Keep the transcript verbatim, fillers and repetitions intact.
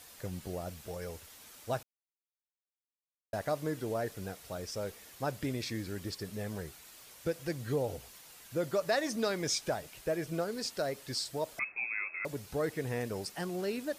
fucking blood boiled. Like, I've moved away from that place, so my bin issues are a distant memory. But the gore, the gore, that is no mistake. That is no mistake to swap with broken handles and leave it